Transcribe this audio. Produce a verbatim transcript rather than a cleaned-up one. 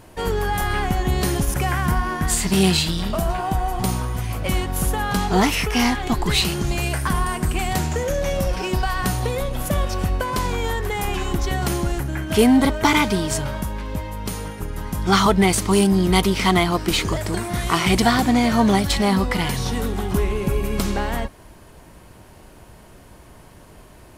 Svěží, lehké pokušení. Kinder Paradiso. Lahodné spojení nadýchaného piškotu a hedvábného mléčného krému.